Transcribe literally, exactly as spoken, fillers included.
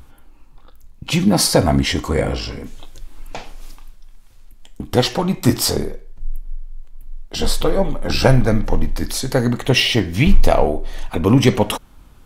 Dziwna scena mi się kojarzy. Też politycy, że stoją rzędem politycy, tak jakby ktoś się witał, albo ludzie podchodzą.